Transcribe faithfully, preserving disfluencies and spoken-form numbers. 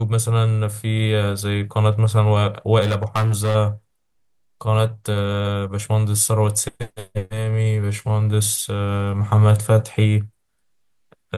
مثلا في آه، زي قناة مثلا وا- وائل أبو حمزة، قناة آه، باشمهندس ثروت سامي، باشمهندس آه، محمد فتحي،